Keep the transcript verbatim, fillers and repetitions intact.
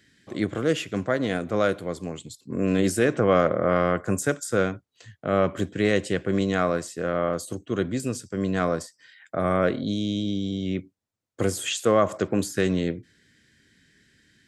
И управляющая компания дала эту возможность. М, Из-за этого э, концепция э, предприятия поменялась, э, структура бизнеса поменялась, э, и просуществовав в таком состоянии